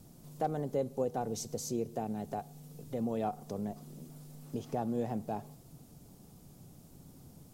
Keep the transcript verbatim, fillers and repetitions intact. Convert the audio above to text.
tämmöinen temppu ei tarvitse sitten siirtää näitä demoja tuonne mihinkään myöhempään.